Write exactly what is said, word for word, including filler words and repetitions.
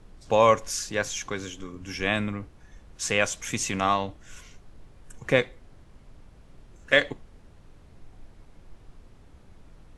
esportes e essas coisas do, do género, C S profissional. O que é, o que é-